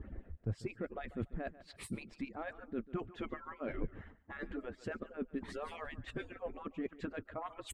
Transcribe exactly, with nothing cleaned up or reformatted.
The Secret Life of Pets meets the island of Doctor Moreau, and with a similar bizarre internal logic to the Cars